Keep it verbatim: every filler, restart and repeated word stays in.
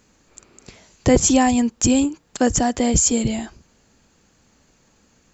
татьянин день двадцатая серия